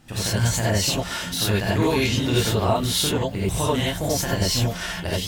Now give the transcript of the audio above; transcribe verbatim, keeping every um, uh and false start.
Sur cette installation serait à l'origine de ce drame selon les premières constatations. La